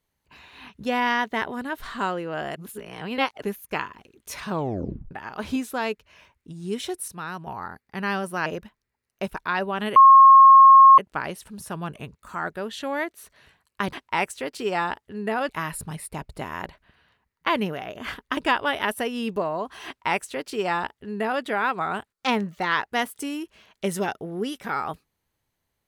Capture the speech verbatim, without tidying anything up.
Yeah, that one of Hollywood. I mean, that this guy, Tone, now he's like, "You should smile more." And I was like, if I wanted advice from someone in cargo shorts, I'd extra chia, no, ask my stepdad. Anyway, I got my acai bowl, extra chia, no drama, and that, bestie, is what we call